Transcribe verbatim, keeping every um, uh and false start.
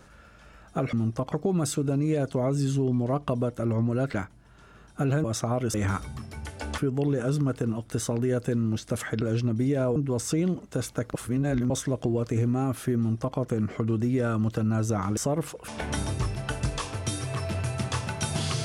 الحكومة السودانية تعزز مراقبة العملات الهند وأسعار السياحة في ظل أزمة اقتصادية مستفحلة. الأجنبية والصين تستكفين لوصل قواتهما في منطقة حدودية متنازع الصرف.